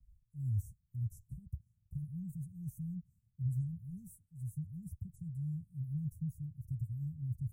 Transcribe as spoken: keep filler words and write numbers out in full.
Ace als Top, kann eigentlich das Ace sein, aber sie haben alles, also es sind alles Pitcher, die in anderen Teams so auf der drei oder auf der